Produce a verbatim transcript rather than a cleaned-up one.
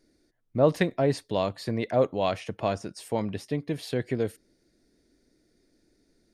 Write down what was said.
Melting ice blocks in the outwash deposits form distinctive circular